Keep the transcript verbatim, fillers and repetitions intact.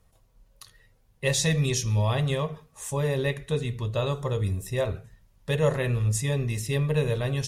Ese mismo año fue electo diputado provincial, pero renunció en diciembre del año